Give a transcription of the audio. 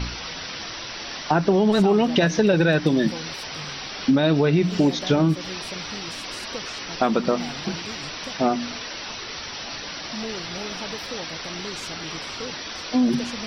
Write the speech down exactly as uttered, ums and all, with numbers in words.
हाँ तो वो मैं बोल रहा हूँ कैसे लग रहा है तुम्हें, मैं वही पूछ रहा हूँ। हाँ बताओ। हाँ